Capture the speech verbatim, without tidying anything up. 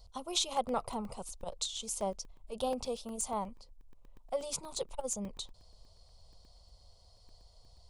"I wish you had not come, Cuthbert," she said, again taking his hand. "At least not at present."